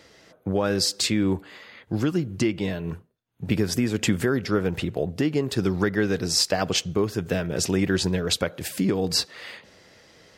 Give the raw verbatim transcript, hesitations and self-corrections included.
was to really dig in, because these are two very driven people, dig into the rigor that has established both of them as leaders in their respective fields